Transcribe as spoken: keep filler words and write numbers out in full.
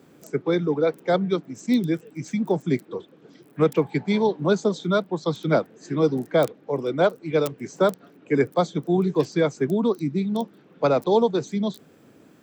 se pueden lograr cambios visibles y sin conflictos. Nuestro objetivo no es sancionar por sancionar, sino educar, ordenar y garantizar que el espacio público sea seguro y digno para todos los vecinos